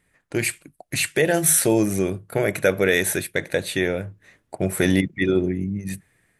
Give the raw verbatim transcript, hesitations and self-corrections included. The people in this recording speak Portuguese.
Tô es- esperançoso. Como é que tá por aí essa expectativa com o Felipe e o Luiz?